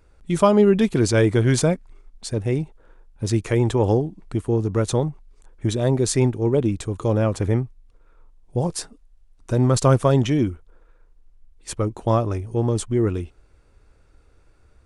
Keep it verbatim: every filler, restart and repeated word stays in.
"You find me ridiculous, eh, Cahusac?" said he, as he came to a halt before the Breton, whose anger seemed already to have gone out of him. "What? Then must I find you?" He spoke quietly, almost wearily.